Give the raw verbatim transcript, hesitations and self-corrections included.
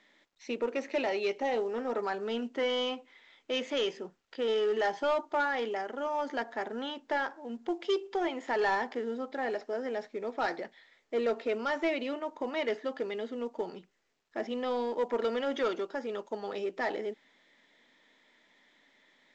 Sí, porque es que la dieta de uno normalmente es eso, que la sopa, el arroz, la carnita, un poquito de ensalada, que eso es otra de las cosas en las que uno falla. En lo que más debería uno comer es lo que menos uno come. Casi no, o por lo menos yo, yo casi no como vegetales.